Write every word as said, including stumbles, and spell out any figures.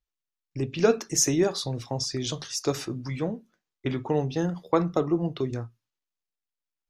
Les pilotes essayeurs sont le Français Jean-Christophe Bouillon et le Colombien Juan Pablo Montoya.